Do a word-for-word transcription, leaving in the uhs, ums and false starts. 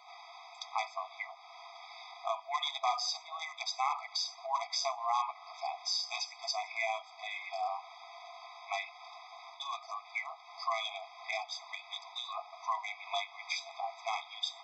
iPhone here. A warning about simulator dysnomics or accelerometer events. That's because I have a uh, my Lua code here, trying to have some written in Lua, a programming language that I've not used